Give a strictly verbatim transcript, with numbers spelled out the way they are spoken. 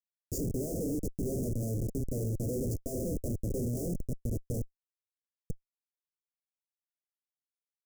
situat